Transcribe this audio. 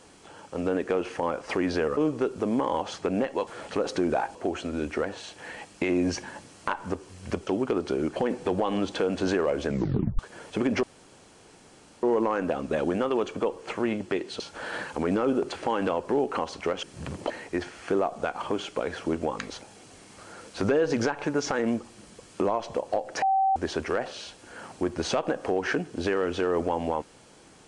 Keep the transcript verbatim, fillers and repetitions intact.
and then it goes five three zero. The, the mask, the network, so let's do that. Portion of the address is at the, the all we've got to do, point the ones turn to zeros in the book. So we can draw, draw a line down there. In other words, we've got three bits, and we know that to find our broadcast address is fill up that host space with ones. So there's exactly the same last octet of this address with the subnet portion zero zero one one